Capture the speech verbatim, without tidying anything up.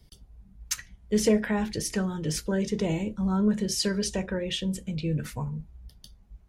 This aircraft is still on display today, along with his service decorations and uniform.